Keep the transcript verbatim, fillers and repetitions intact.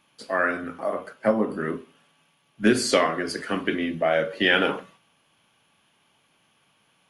are an a cappella group. This song is accompanied by a piano.